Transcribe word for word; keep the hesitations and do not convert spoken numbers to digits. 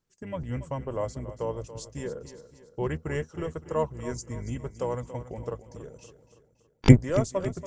vyftien miljoen van belastingbetalers bestee is, word die projek glo vertraag weens die nie betaling van kontrakteurs. Die idee sal die